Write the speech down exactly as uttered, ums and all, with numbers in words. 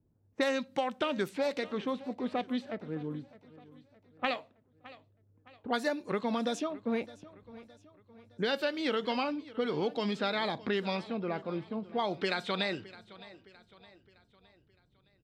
C'est important de faire quelque chose pour que ça puisse être résolu. Alors, troisième recommandation. Oui. Le F M I recommande que le Haut Commissariat à la prévention de la corruption soit opérationnel.